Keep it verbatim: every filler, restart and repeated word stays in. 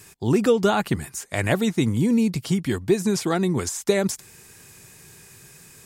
legal documents, and everything you need to keep your business running with Stamps.